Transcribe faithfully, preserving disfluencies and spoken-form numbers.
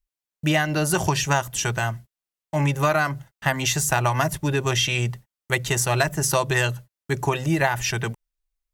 بی اندازه خوشوقت شدم. امیدوارم همیشه سلامت بوده باشید و کسالت سابق به کلی رفع شده بود.